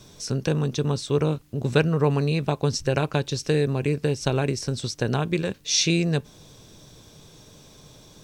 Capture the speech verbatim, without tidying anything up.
Suntem în ce măsură Guvernul României va considera că aceste măriri de salarii sunt sustenabile și ne